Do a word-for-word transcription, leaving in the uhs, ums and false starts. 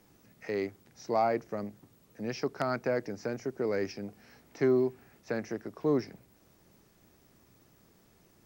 a slide from initial contact and centric relation to centric occlusion.